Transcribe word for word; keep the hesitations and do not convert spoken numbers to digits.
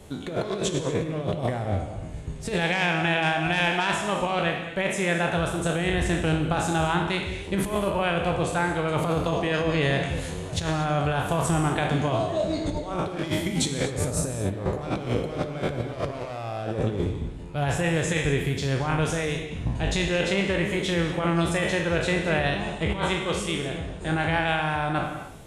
Sì, la gara non era, non era il massimo, però nei pezzi è andata abbastanza bene, sempre un passo in avanti. In fondo poi ero troppo stanco, avevo fatto troppi errori e diciamo, la forza mi è mancata un po'. Quanto è difficile questa serie? Quanto mettere a prova gli allievi? La serie è sempre difficile, quando sei al cento per cento è difficile, quando non sei al cento per cento è, è quasi impossibile. È una gara, una